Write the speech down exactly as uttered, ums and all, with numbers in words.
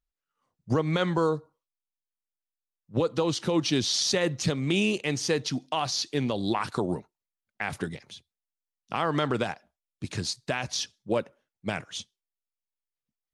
remember what those coaches said to me and said to us in the locker room after games. I remember that because that's what matters.